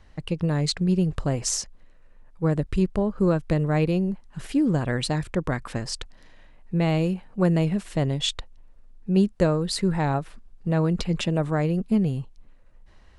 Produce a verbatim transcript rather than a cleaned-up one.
recognized meeting place, where the people who have been writing a few letters after breakfast may, when they have finished, meet those who have no intention of writing any,